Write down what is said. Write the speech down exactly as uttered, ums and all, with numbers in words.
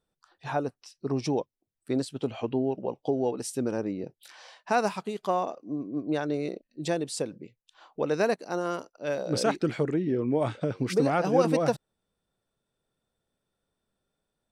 في حالة رجوع في نسبة الحضور والقوة والاستمرارية. هذا حقيقة يعني جانب سلبي، ولذلك أنا مساحة الحرية والمجتمعات هو في